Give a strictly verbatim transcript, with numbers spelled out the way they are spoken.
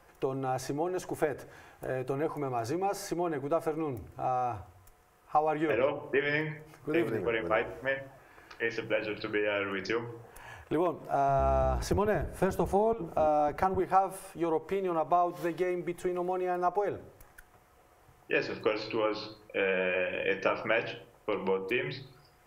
τον Simone Scuffet. Ε, τον έχουμε μαζί μας. Simone, good afternoon. Uh, how are you? Hello, good evening. Good evening. Thank you for inviting me. It's a pleasure to be here with you. Λοιπόν, uh, Simone, first of all, uh, can we have your opinion about the game between Omonia and Apoel? Yes, of course, it was uh, a tough match for both teams.